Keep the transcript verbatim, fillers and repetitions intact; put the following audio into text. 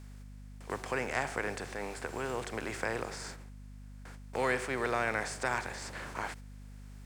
we're putting effort into things that will ultimately fail us. Or if we rely on our status, our